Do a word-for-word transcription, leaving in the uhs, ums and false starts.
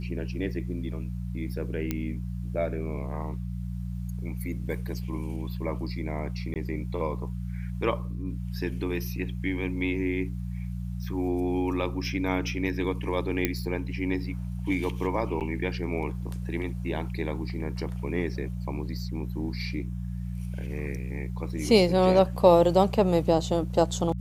cucina cinese, quindi non ti saprei dare una- un feedback su- sulla cucina cinese in toto. Però mh, se dovessi esprimermi sulla cucina cinese che ho trovato nei ristoranti cinesi qui che ho provato, mi piace molto, altrimenti anche la cucina giapponese, il famosissimo sushi, eh, cose di Sì, questo sono genere. d'accordo, anche a me piace- piacciono